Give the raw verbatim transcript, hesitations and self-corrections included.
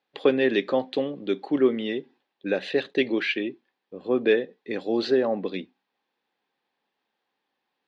comprenait les cantons de Coulommiers, La Ferté-Gaucher, Rebais et Rozay-en-Brie.